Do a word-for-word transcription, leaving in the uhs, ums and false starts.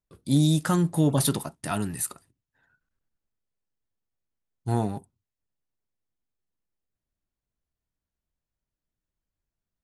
いい観光場所とかってあるんですかね？うん。